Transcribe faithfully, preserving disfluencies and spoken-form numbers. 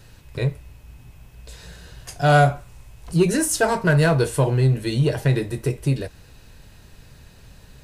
Okay? Euh, il existe différentes manières de former une V I afin de détecter de la